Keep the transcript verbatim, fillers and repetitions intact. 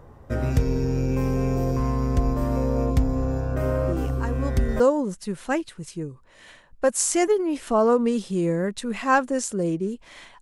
I will be loath to fight with you, but sithen ye follow me here to have this lady,